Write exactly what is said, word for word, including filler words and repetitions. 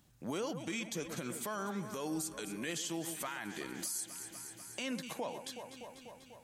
will be to confirm those initial findings. End quote.